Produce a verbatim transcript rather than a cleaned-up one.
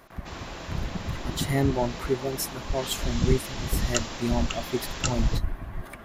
A chan bond prevents the horse from raising its head beyond a fixed point.